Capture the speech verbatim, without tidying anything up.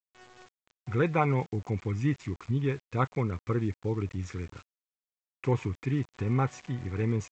Gledano u kompoziciju knjige tako na prvi pogled izgleda. To su tri tematski i vremenski